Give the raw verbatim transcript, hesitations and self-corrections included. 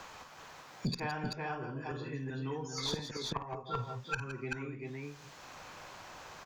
Town is in the north central part of Allegheny.